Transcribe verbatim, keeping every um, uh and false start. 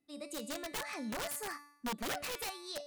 里的姐姐们都很啰嗦，你不用太在意。